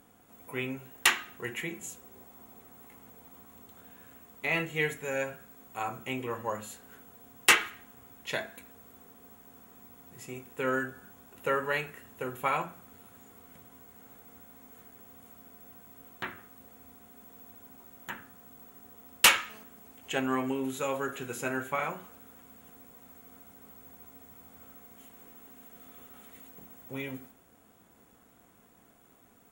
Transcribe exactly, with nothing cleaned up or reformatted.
green retreats. And here's the um, angler horse. Check. You see, third, third rank, third file. General moves over to the center file. We